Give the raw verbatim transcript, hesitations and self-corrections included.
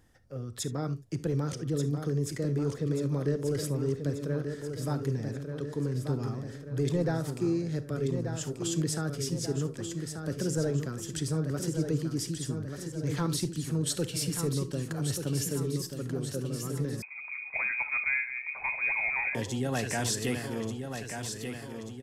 Třeba i primář oddělení klinické biochemie v Mladé Boleslavi Petr Wagner to komentoval. Běžné dávky heparinu jsou osmdesát tisíc jednotek. Petr Zelenka se přiznal dvacet pět tisícům. Nechám si píchnout sto tisíc jednotek a nestane se nic, tvrdil Petr Wagner. Každý je lékař z těch, každý je lékař z těch